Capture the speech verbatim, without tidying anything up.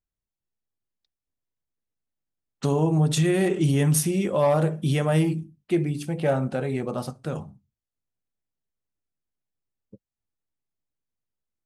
तो मुझे ईएमसी और ईएमआई के बीच में क्या अंतर है ये बता सकते हो?